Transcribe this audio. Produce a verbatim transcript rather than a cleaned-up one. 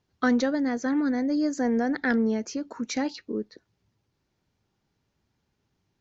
آنجا به نظر مانند یک زندان امنیتی کوچک بود.